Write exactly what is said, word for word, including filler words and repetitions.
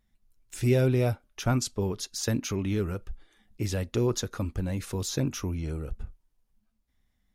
Veolia Transport Central Europe is a daughter company for Central Europe.